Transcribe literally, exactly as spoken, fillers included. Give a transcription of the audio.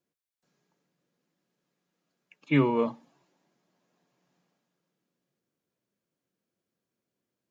¿Qué hubo?